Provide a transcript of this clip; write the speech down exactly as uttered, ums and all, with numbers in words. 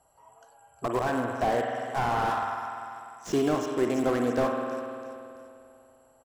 Baguhan, kahit uh, sino pwedeng gawin ito.